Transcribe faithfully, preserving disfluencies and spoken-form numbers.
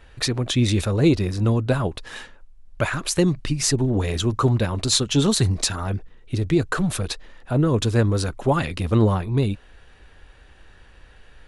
makes it much easier for ladies, no doubt. Perhaps them peaceable ways will come down to such as us in time. It'd be a comfort, I know, to them as are quiet given like me.